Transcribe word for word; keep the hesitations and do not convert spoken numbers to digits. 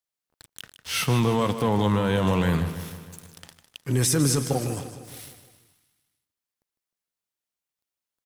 שום דבר טוב לא מאיים עלינו. אני אעשה מזה פורנו.